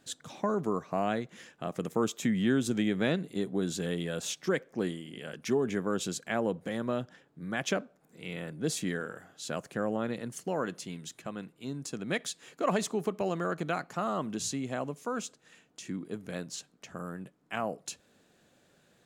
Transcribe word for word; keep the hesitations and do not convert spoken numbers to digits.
Carver High. Uh, for the first two years of the event, it was a uh, strictly uh, Georgia versus Alabama matchup. And this year, South Carolina and Florida teams coming into the mix. Go to high school football america dot com to see how the first two events turned out.